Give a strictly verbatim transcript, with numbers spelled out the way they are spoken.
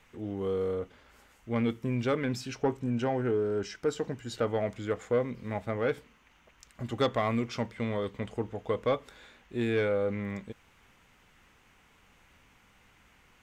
ou, euh, ou un autre ninja, même si je crois que ninja, euh, je suis pas sûr qu'on puisse l'avoir en plusieurs fois, mais enfin bref. En tout cas, par un autre champion euh, contrôle, pourquoi pas. Et... Euh,